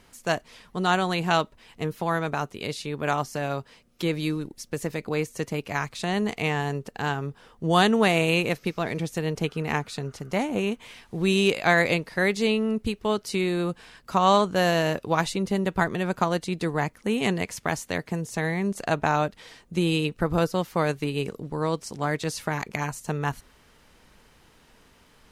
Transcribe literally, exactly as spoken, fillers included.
that will not only help inform about the issue, but also give you specific ways to take action. And um, one way, if people are interested in taking action today, we are encouraging people to call the Washington Department of Ecology directly and express their concerns about the proposal for the world's largest frac gas to methane